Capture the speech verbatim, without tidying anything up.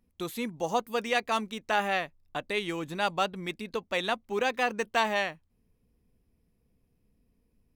ਤੁਸੀਂ ਬਹੁਤ ਵਧੀਆ ਕੰਮ ਕੀਤਾ ਹੈ ਅਤੇ ਯੋਜਨਾਬੱਧ ਮਿਤੀ ਤੋਂ ਪਹਿਲਾਂ ਪੂਰਾ ਕਰ ਦਿੱਤਾ ਹੈ।